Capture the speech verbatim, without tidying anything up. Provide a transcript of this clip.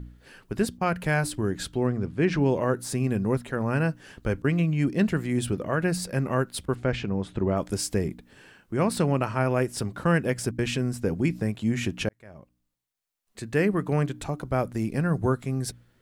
With this podcast, we're exploring the visual art scene in North Carolina by bringing you interviews with artists and arts professionals throughout the state. We also want to highlight some current exhibitions that we think you should check out. Today, we're going to talk about the inner workings